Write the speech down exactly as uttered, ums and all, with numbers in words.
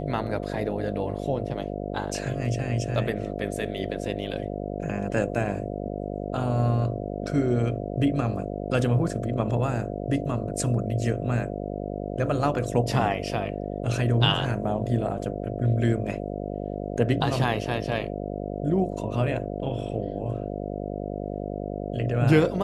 มัมกับไคโดจะโดนโค่นใช่ไหมอ่าใช่ใช่ใช่แต่เป็นเป็นเซตนี้เป็นเซตนี้เลยอ่าแต่แต่เอ่อคือบิ๊กมัมอ่ะเราจะมาพูดถึงบิ๊กมัมเพราะว่าบิ๊กมัมสมุดนี่เยอะมากแล้วมันเล่าไปครบใช่ใช่ไคโดที่ผ่านมาบางทีเราอาจจะแบบลืมๆไงแต่บิ๊กมัมใช่ใช่ใช่ลูกของเขาเนี่ยโอ้โหเรียกได้ว่าเยอะ